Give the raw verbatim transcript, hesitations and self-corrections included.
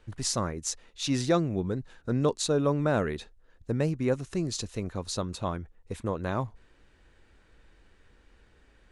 Besides, she's a young woman and not so long married. There may be other things to think of sometime, if not now.